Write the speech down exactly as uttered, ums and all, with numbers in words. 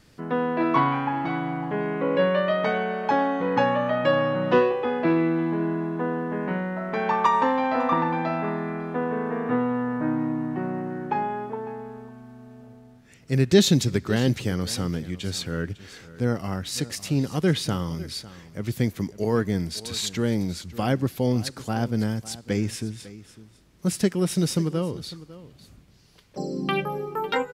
In addition to the grand piano sound that you just heard, there are sixteen other sounds, everything from organs to strings, vibraphones, clavinets, basses. Let's take a listen to some of those.